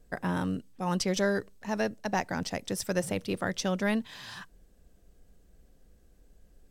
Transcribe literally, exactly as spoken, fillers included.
um, volunteers are have a, a background check just for the safety of our children.